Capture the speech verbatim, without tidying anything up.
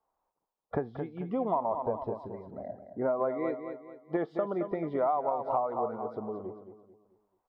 Because you, you do want authenticity in there. You know, like, it, there's so many things you, oh, well, it's Hollywood and it's a movie.